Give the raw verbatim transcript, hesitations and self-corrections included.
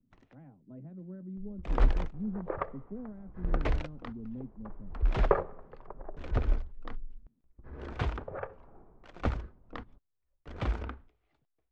Try out. Like, have it wherever you want to. Just use it before or after you're down, and you'll make more sense.